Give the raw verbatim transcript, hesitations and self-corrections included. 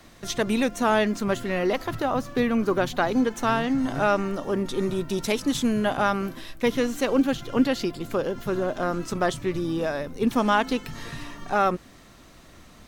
Stabile Zahlen, zum Beispiel in der Lehrkräfteausbildung, sogar steigende Zahlen. Ähm, und in die, die technischen ähm, Fächer ist es sehr unver- unterschiedlich. Für, für, ähm, zum Beispiel die äh, Informatik. Ähm,